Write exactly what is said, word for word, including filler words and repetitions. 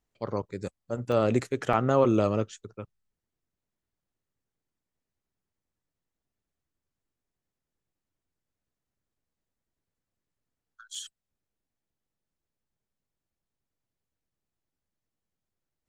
بره وكده، فانت ليك فكره عنها ولا مالكش فكره؟